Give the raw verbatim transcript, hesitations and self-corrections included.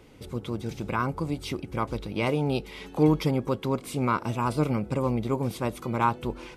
putu Đurđu Brankoviću i Prokletoj Jerini, kulučenju po Turcima, razornom Prvom i Drugom svetskom ratu,